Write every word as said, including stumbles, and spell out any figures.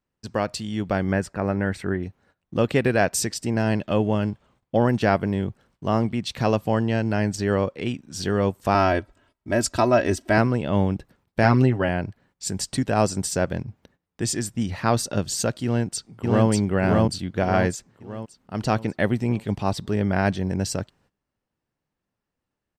is brought to you by Mezcala Nursery, located at sixty-nine oh one Orange Avenue, Long Beach, California nine zero eight zero five. Mezcala is family-owned, family-ran since two thousand seven. This is the house of succulents growing grounds, you guys. I'm talking everything you can possibly imagine in the succulent.